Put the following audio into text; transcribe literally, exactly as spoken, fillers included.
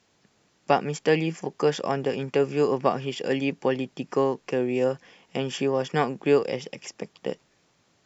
but Mister lee focused on the interview about his early political career and she was not grilled as expected